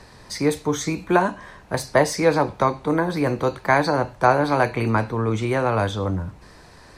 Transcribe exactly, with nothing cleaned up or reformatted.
Si és possible, espècies autòctones i en tot cas adaptades a la climatologia de la zona.